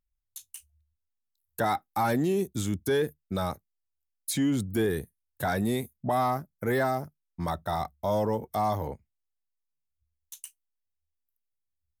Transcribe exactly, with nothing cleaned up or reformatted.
Ka anyị zute na Tuzdee ka anyị kparịa maka ọrụ ahụ.